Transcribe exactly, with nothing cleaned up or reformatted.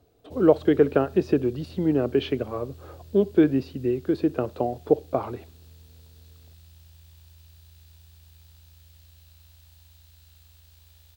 Lorsque quelqu'un essaie de dissimuler un péché grave, on peut décider que c'est un temps pour parler.